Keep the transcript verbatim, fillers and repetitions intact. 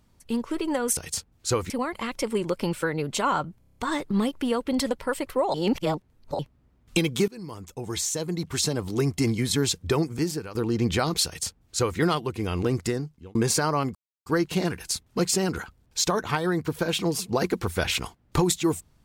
including those sites. So if you aren't actively looking for a new job, but might be open to the perfect role. In a given month, over seventy percent of LinkedIn users don't visit other leading job sites. So if you're not looking on LinkedIn, you'll miss out on great candidates like Sandra. Start hiring professionals like a professional. Post your